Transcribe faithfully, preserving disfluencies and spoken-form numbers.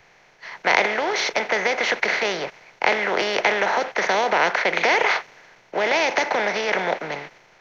ما قالوش انت ازاي تشك فيا، قال له ايه؟ قال له حط صوابعك في الجرح ولا تكن غير مؤمن.